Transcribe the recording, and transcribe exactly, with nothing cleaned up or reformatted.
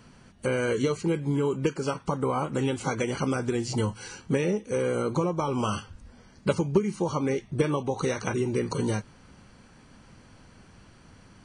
yow fi nga ñëw dëkk sax Patte d'Oie dañ leen faa gañe xam naa dinañ ci ñëw mais globalement dafa bëri foo xam ne Benno Bokk Yaakaar yéen den ko ñàkk